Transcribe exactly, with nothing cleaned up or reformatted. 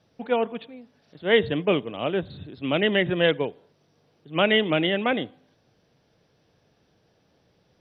क्या और कुछ नहीं है. It's very simple, Kunal. It's, it's money makes the mayor go. It's money, money and money.